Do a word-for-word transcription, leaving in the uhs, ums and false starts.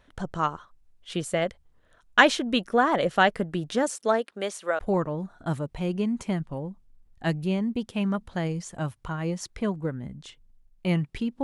Papa, she said, I should be glad if I could be just like Miss Rose. The portal of a pagan temple again became a place of pious pilgrimage, and people